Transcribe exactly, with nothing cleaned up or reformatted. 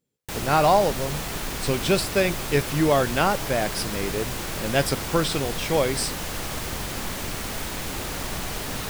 but not all of them. So just think, if you are not vaccinated, and that's a personal choice,